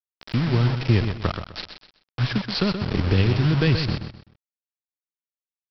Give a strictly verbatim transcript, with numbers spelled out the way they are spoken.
You weren't here, Bright. I should certainly bathe in the basin.